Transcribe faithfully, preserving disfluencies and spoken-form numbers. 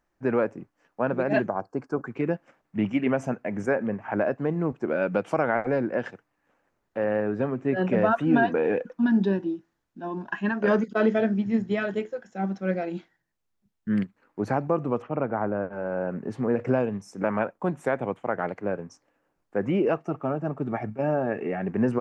دلوقتي وانا بجد. بقلب على التيك توك كده، بيجي لي مثلا اجزاء من حلقات منه بتبقى بتفرج عليها للاخر. آه وزي ما قلت ده لك، ده آه، بعمل في معاك آه، توم اند جيري، لو احيانا بيقعد يطلع لي فعلا فيديوز دي على تيك توك الصراحه بتفرج عليه. مم. وساعات برضو بتفرج على آه، اسمه ايه ده، كلارنس، لما كنت ساعتها بتفرج على كلارنس. فدي اكتر قناه انا كنت بحبها يعني بالنسبه